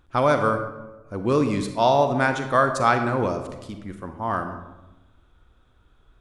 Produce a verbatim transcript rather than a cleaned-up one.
However, I will use all the magic arts I know of to keep you from harm.